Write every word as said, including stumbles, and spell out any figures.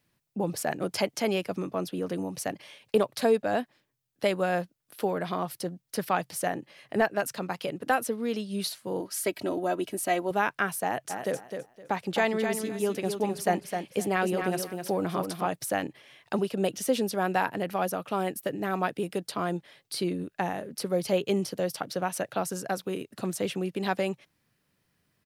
one percent, or ten-year government bonds were yielding one percent. In October, they were four and a half to, to five percent. And that, that's come back in. But that's a really useful signal where we can say, well, that asset that, that, that back in January, January was yielding us one percent is now yielding us four and a half to five percent. And we can make decisions around that and advise our clients that now might be a good time to uh, to rotate into those types of asset classes, as we the conversation we've been having.